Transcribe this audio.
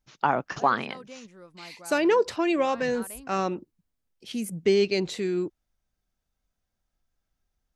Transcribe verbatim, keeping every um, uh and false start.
our clients. So I know Tony Robbins, um, he's big into